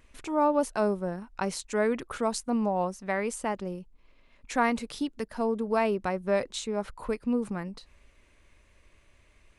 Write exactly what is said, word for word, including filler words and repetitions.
After all was over, I strode across the moors very sadly, trying to keep the cold away by virtue of quick movement.